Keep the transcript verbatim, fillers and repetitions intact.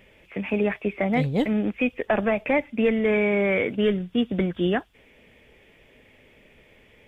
سمحي لي اختي سناء. أيه. نسيت ربع كاس ديال ديال الزيت بلديه.